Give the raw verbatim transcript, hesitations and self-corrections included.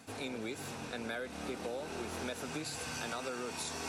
in with and married people with Methodist and other roots.